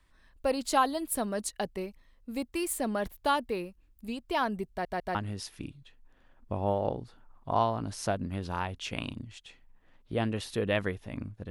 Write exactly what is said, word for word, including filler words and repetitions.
ਪਰਿਚਾਲਨ ਸਮਝ ਅਤੇ ਵਿੱਤੀ ਸਮਰੱਥਾ ਤੇ ਵੀ ਧਿਆਨ ਦਿੱਤਾ on his feet. Behold, all on a sudden his eye changed. He understood everything that